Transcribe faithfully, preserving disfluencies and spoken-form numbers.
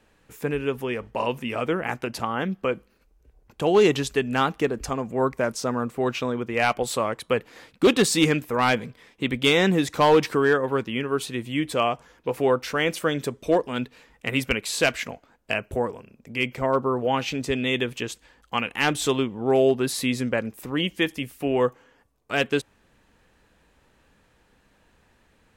definitively above the other at the time, but Toglia just did not get a ton of work that summer, unfortunately, with the Apple Sox, but good to see him thriving. He began his college career over at the University of Utah before transferring to Portland, and he's been exceptional at Portland. The Gig Harbor, Washington native, just on an absolute roll this season, batting three fifty-four at this